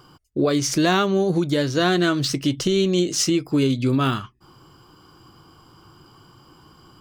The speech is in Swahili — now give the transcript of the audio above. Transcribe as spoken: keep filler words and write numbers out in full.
Waislamu hujazana msikitini siku ya Ijumaa.